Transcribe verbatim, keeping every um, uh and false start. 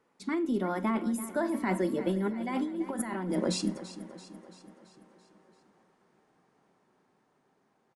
چندی را در ایستگاه فضایی بین‌المللی گذرانده باشید.